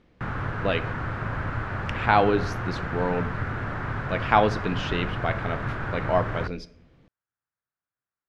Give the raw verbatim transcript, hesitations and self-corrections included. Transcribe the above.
like, how is this world, like, how has it been shaped by kind of, like, our presence